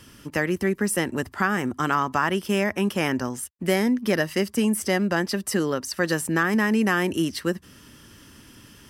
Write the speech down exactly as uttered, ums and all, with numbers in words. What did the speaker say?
thirty-three percent with Prime on all body care and candles. Then get a fifteen-stem bunch of tulips for just nine ninety-nine each with